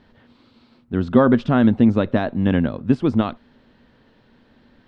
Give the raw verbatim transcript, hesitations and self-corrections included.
There was garbage time and things like that. No, no, no. This was not